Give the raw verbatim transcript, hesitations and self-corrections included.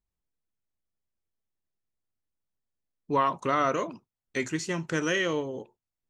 Wow, claro. El Christian Pelé o